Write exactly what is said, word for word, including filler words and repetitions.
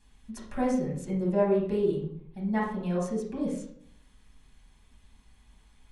Its presence in the very being, and nothing else is bliss.